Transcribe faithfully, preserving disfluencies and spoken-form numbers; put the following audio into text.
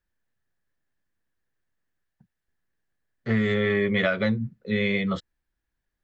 Eh, mira, acá en- eh,